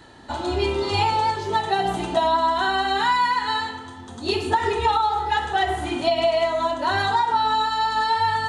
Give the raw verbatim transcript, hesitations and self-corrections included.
Не ведь нежно, как всегда, и взахнет, как посидела голова.